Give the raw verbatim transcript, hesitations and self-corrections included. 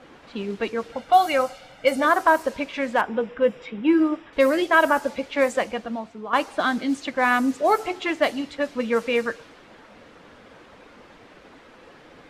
to you, but your portfolio is not about the pictures that look good to you. They're really not about the pictures that get the most likes on Instagram or pictures that you took with your favorite